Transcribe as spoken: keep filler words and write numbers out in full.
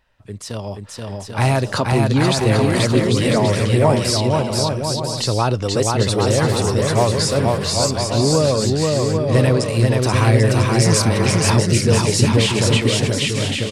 Until, until, until I had a couple of years there where everything hit all at once. A lot of the listeners were there for this all of a sudden. Whoa. Then I was able to hire a businessman to help me build this infrastructure.